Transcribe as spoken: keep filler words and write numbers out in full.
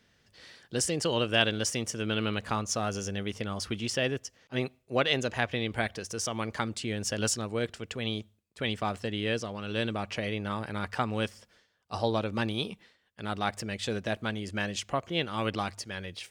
Listening to all of that and listening to the minimum account sizes and everything else, would you say that, I mean, what ends up happening in practice? Does someone come to you and say, listen, I've worked for twenty, twenty-five, thirty years. I want to learn about trading now. And I come with a whole lot of money and I'd like to make sure that that money is managed properly. And I would like to manage